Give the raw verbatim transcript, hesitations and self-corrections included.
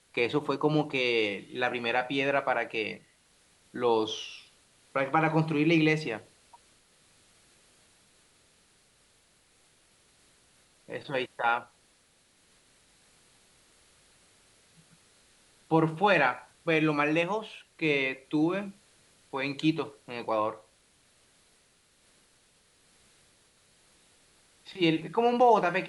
que eso fue como que la primera piedra para que los, para, para construir la iglesia. Eso ahí está. Por fuera, pues lo más lejos que tuve fue en Quito, en Ecuador. Sí, el- como un Bogotá